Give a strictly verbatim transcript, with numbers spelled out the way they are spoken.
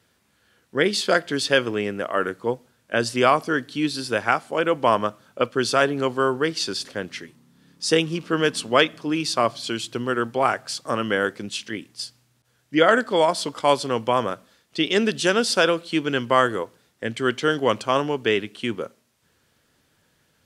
Race factors heavily in the article, as the author accuses the half-white Obama of presiding over a racist country, saying he permits white police officers to murder blacks on American streets. The article also calls on Obama to end the genocidal Cuban embargo and to return Guantanamo Bay to Cuba.